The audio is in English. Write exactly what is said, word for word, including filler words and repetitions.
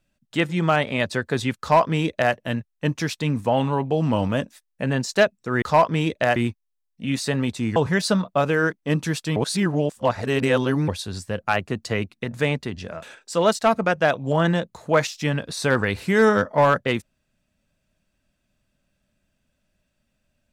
give you my answer because you've caught me at an interesting, vulnerable moment. And then step three, caught me at a, you send me to your, oh, here's some other interesting courses that I could take advantage of. So let's talk about that one question survey. Here are a